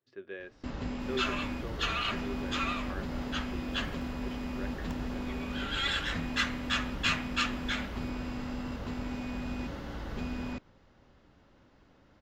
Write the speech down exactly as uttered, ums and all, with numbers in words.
to this, those that don't, those that are pushing records.